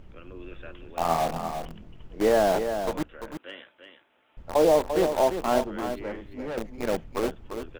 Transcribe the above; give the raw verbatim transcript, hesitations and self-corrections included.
Gonna move this out of the way. Um, yeah, yeah. But we, but we, bam, bam. Oh yeah, we have all kinds of reasons. You have, you know, birth, birth.